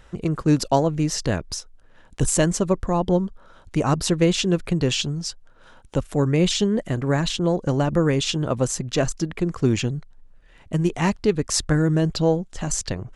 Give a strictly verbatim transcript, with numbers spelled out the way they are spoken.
includes all of these steps: the sense of a problem, the observation of conditions, the formation and rational elaboration of a suggested conclusion, and the active experimental testing.